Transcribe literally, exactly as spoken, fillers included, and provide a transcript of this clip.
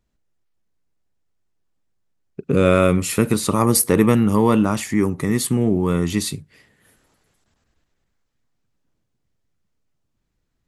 آه مش فاكر الصراحة، بس تقريبا هو اللي عاش فيهم كان اسمه آه، جيسي.